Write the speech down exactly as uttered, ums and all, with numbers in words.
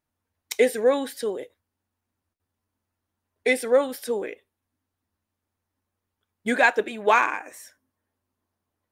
It's rules to it. It's rules to it. You got to be wise.